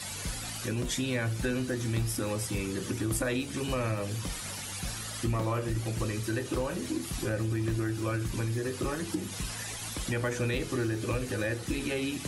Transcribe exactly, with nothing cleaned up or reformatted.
eu não tinha tanta dimensão assim ainda, porque eu saí de uma, de uma loja de componentes eletrônicos, eu era um vendedor de loja de componentes eletrônicos, me apaixonei por eletrônica, elétrica, e aí